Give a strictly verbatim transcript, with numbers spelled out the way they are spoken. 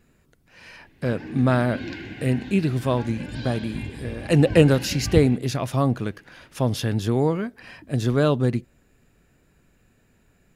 Uh, maar in ieder geval die, bij die... Uh, en, en dat systeem is afhankelijk van sensoren. En zowel bij die